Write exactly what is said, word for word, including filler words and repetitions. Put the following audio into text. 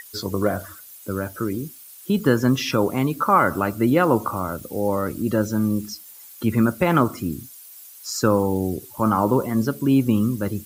so the ref, the referee, he doesn't show any card, like the yellow card, or he doesn't give him a penalty. So Ronaldo ends up leaving, but he